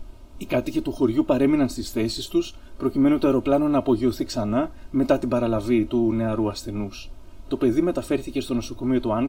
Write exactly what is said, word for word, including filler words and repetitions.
Οι κάτοικοι του χωριού παρέμειναν στις θέσεις τους, προκειμένου το αεροπλάνο να απογειωθεί ξανά μετά την παραλαβή του νεαρού ασθενούς. Το παιδί μεταφέρθηκε στο νοσοκομείο του Άνκ